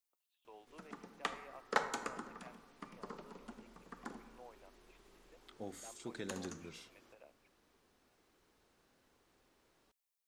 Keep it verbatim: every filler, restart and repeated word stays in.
oldu ve hikayeyi aslında kendisini yazdığı bir oyunu oynatmıştı bize. Of, çok eğlencelidir.